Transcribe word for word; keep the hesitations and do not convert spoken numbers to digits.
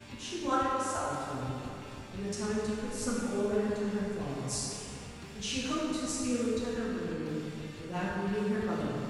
She wanted a cellphone and the time to put some order into her thoughts, and she hoped to steal into her room without meeting her mother.